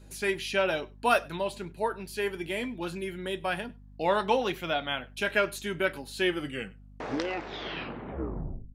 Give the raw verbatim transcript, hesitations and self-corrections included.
save shutout, but the most important save of the game wasn't even made by him. Or a goalie for that matter. Check out Stu Bickle's save of the game. Yeah.